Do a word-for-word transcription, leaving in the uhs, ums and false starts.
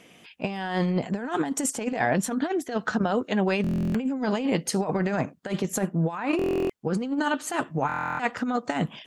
and they're not meant to stay there. And sometimes they'll come out in a way not even related to what we're doing. Like, it's like, why wasn't even that upset? Why did that come out then?